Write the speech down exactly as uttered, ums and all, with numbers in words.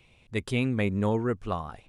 The king made no reply.